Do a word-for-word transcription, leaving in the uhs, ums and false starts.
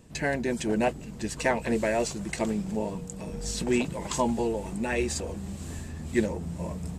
turned into, not to discount anybody else as becoming more uh, sweet or humble or nice or, you know, or